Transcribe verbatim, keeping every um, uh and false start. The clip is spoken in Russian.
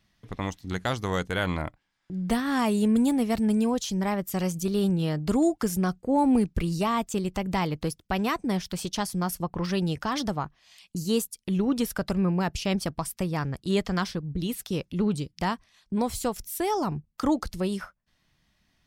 Потому что для каждого это реально... Да, и мне, наверное, не очень нравится разделение друг, знакомый, приятель и так далее. То есть понятно, что сейчас у нас в окружении каждого есть люди, с которыми мы общаемся постоянно, и это наши близкие люди, да, но все в целом, круг твоих